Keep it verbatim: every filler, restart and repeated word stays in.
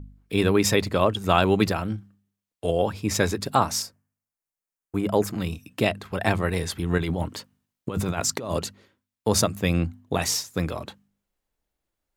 Either we say to God, "Thy will be done," or he says it to us. We ultimately get whatever it is we really want, whether that's God or something less than God.